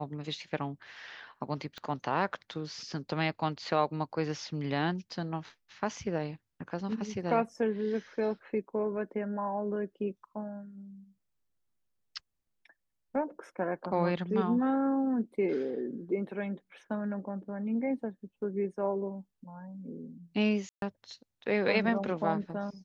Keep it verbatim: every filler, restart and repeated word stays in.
alguma vez tiveram algum tipo de contacto, se também aconteceu alguma coisa semelhante, não faço ideia. Por acaso não faço ideia. Quase certeza que foi ele que ficou a bater mal aqui com. Pronto, que se calhar com Com o o irmão. irmão, te- entrou em depressão e não contou a ninguém, só as pessoas isolam, não é? E É exato. É, é quando bem dão provável. conta.